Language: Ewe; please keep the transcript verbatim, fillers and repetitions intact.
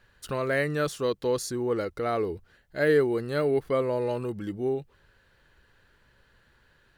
Srɔ̃lae nye srɔ̃tɔ siwo le klalo, eye wònye woƒe lɔlɔ̃nu blibo.